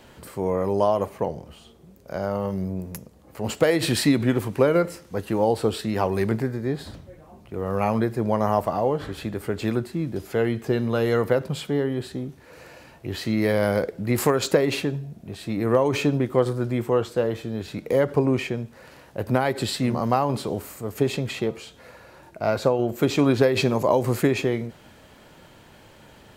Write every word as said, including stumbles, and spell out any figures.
For a lot of problems. Um, from space you see a beautiful planet, but you also see how limited it is. You're around it in one and a half hours. You see the fragility, the very thin layer of atmosphere you see. You see uh, deforestation, you see erosion because of the deforestation, you see air pollution. At night you see amounts of uh, fishing ships. Uh, so visualization of overfishing.